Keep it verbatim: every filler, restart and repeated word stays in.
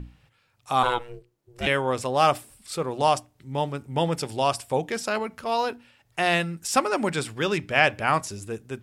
Um, there was a lot of sort of lost moment moments of lost focus, I would call it. And some of them were just really bad bounces. The, the